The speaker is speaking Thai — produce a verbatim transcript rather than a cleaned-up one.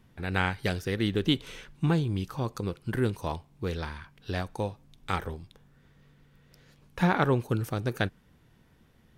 นานาอย่างเสรีโดยที่ไม่มีข้อกำหนดเรื่องของเวลาแล้วก็อารมณ์ถ้าอารมณ์คนฟังต้องการ